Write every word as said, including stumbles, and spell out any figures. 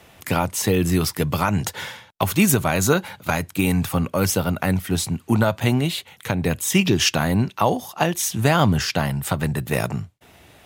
Grad Celsius gebrannt. Auf diese Weise, weitgehend von äußeren Einflüssen unabhängig, kann der Ziegelstein auch als Wärmestein verwendet werden.